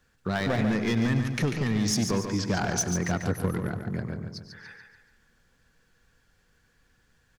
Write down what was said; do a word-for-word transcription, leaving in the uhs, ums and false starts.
right? right. And, the, and then Kilkenny, you see both these guys, and they got their photographic evidence.